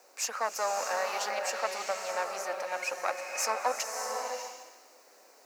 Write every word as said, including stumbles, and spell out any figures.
Przychodzą, jeżeli przychodzą do mnie na wizytę, na przykład są oczy...